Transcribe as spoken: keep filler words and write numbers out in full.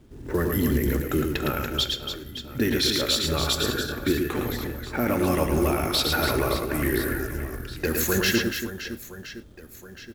For an evening of good times, they discussed Nostr, Bitcoin, had a lot of laughs and had a lot of beer. Their friendship, friendship, friendship, their friendship.